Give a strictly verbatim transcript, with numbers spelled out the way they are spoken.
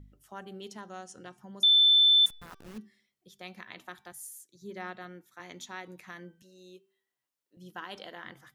vor dem Metaverse und davor muss man haben. Ich denke einfach, dass jeder dann frei entscheiden kann, wie, wie weit er da einfach